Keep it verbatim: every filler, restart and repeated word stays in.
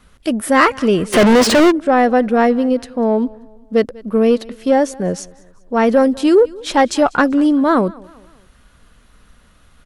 Exactly, said Mister Driver, driving it home with great fierceness. Why don't you shut your ugly mouth?